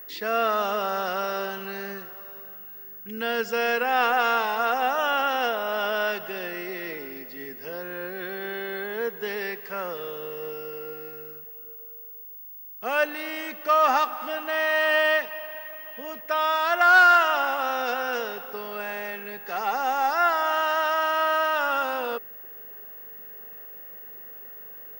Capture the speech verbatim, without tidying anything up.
शान नजर आ गए जिधर देखा। अली को हक ने उतारा तो ऐन का